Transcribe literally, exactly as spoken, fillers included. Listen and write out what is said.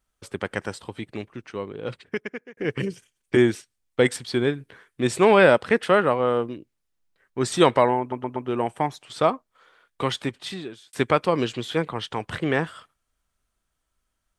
C'était pas catastrophique non plus, tu vois, mais euh, c'était c'est pas exceptionnel. Mais sinon, ouais, après, tu vois, genre, euh, aussi en parlant de, de- de l'enfance, tout ça, quand j'étais petit, je sais pas toi, mais je me souviens quand j'étais en primaire,